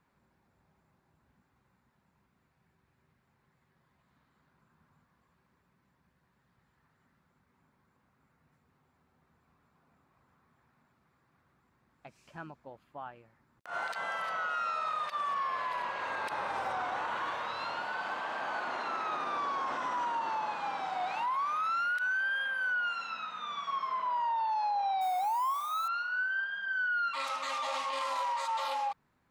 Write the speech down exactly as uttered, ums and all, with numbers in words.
A chemical fire.